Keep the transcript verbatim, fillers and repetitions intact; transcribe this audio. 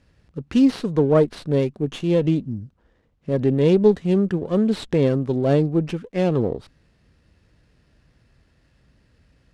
A piece of the white snake which he had eaten had enabled him to understand the language of animals.